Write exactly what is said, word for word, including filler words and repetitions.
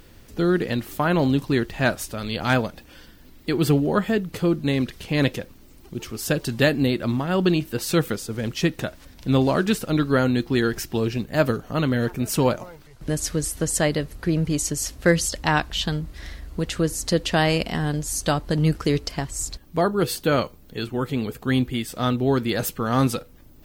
Third and final nuclear test on the island. It was a warhead codenamed Kanikin, which was set to detonate a mile beneath the surface of Amchitka in the largest underground nuclear explosion ever on American soil. This was the site of Greenpeace's first action, which was to try and stop a nuclear test. Barbara Stowe is working with Greenpeace on board the Esperanza.